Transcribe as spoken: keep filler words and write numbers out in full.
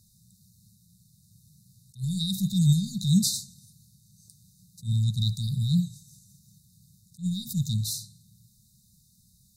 African Americans, if you look at it that way, they're Africans.